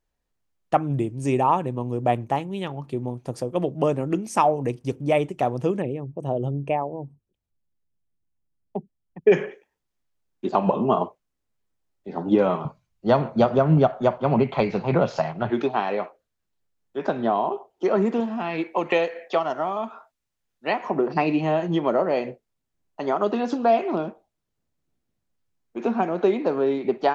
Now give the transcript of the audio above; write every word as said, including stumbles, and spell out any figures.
tâm điểm gì đó để mọi người bàn tán với nhau, kiểu mà thật sự có một bên nào đứng sau để giật dây tất cả mọi thứ này không? Có thể là Hân Cao không? Thì thông bẩn mà không, thì thông dơ mà. giống giống giống giống giống giống một Nick Cage thấy rất là sạm. Nó Hiếu thứ hai đi không, Hiếu thằng nhỏ chứ ở Hiếu thứ hai ok cho là nó rap không được hay đi ha, nhưng mà rõ ràng thằng nhỏ nổi tiếng nó xứng đáng mà. Hiếu thứ hai nổi tiếng tại vì đẹp trai